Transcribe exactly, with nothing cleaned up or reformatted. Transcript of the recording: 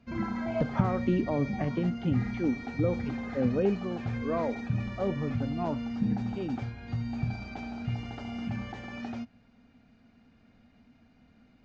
The party was attempting to locate the railroad route over the North Cascades.